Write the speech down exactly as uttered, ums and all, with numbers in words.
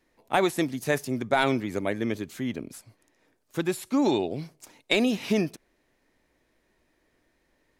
I was simply testing the boundaries of my limited freedoms. For the school, any hint